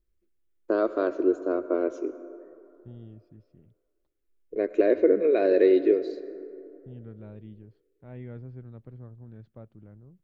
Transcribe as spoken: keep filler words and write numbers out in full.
Estaba fácil, estaba fácil. Sí, sí, sí. La clave fueron los ladrillos. Y los ladrillos. Ahí vas a ser una persona con una espátula, ¿no?